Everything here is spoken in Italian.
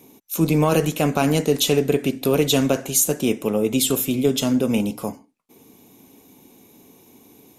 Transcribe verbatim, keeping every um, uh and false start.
Fu dimora di campagna del celebre pittore Gian Battista Tiepolo e di suo figlio Gian Domenico.